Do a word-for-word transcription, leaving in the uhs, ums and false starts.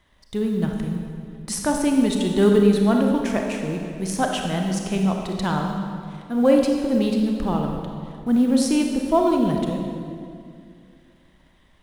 Doing nothing, discussing Mister Daubeny's wonderful treachery with such men as came up to town, and waiting for the meeting of Parliament, when he received the following letter